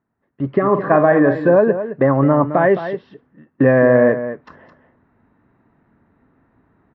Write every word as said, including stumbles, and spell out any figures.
Puis quand on travaille le sol, ben on empêche le...